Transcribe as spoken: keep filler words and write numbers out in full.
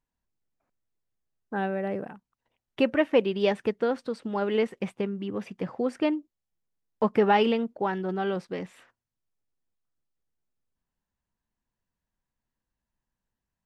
A ver, ahí va. ¿Qué preferirías? ¿Que todos tus muebles estén vivos y te juzguen o que bailen cuando no los ves?